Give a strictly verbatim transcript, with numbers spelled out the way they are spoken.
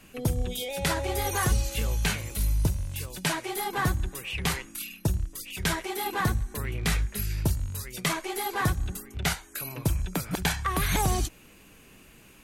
Ooh, yeah. Talking about Joe Camp. Talking about Rishi Rich. Talking about remix. Talking about. Come on. Uh. I heard.